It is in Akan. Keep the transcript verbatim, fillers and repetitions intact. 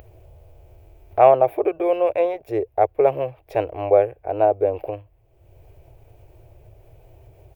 Awonafo dodow no enyi gye apla ho kyɛn mbar anaa banku.